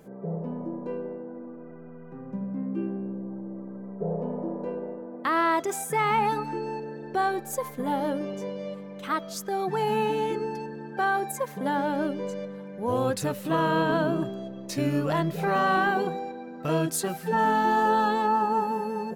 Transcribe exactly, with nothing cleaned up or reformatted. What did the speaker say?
Add a sail, boats afloat. Catch the wind, boats afloat. Water flow to and fro, boats afloat.